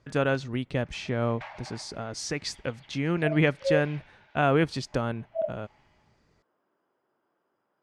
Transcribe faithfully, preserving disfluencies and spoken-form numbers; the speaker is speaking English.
Us recap show. This is uh, sixth of June, and we have done uh, we have just done uh,